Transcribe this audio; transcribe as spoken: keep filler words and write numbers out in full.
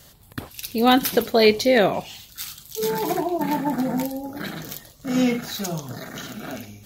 He wants to play too. Oh, it's okay.